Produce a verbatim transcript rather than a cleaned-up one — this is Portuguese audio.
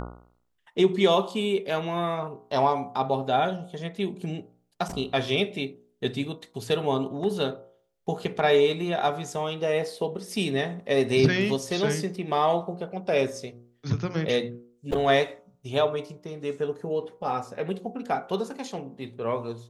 E o pior que é uma, é uma abordagem que a gente, que, assim, a gente, eu digo, tipo, o ser humano usa porque para ele a visão ainda é sobre si, né? É de, de Sim, você não se sim, sentir mal com o que acontece. exatamente. É, não é realmente entender pelo que o outro passa. É muito complicado. Toda essa questão de drogas